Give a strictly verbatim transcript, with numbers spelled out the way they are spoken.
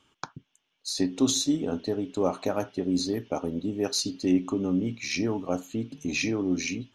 C'est aussi un territoire caractérisé par une diversité économique, géographique et géologique